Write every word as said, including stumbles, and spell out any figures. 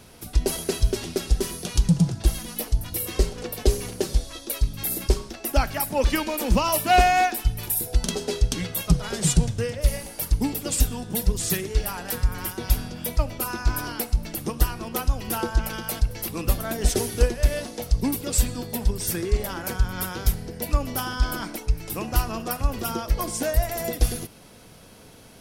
Daqui a pouquinho, Mano Walter. Então tá pra esconder o que eu sinto por você, Ará. Não dá, não dá, não dá, não dá. Não dá pra esconder o que eu sinto por você, Ará. Não dá, não dá, não dá, não dá. Você